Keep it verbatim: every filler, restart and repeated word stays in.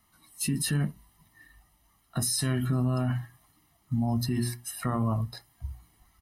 Feature a circular motif throughout.